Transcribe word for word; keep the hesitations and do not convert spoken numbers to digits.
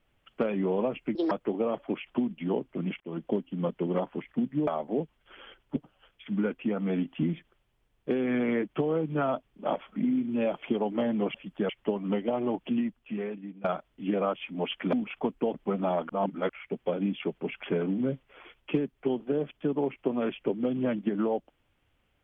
επτά η ώρα στο κινηματογράφο στούντιο, τον ιστορικό κινηματογράφο στούντιο, στην πλατεία Αμερικής. Ε, το ένα είναι αφιερωμένο και στον μεγάλο κλίπτη Έλληνα Γεράσιμο Σκλάβου, σκοτώθηκε ένα γράμπλαξ στο Παρίσι όπως ξέρουμε, και το δεύτερο στον Αριστομένη Αγγελόπουλο,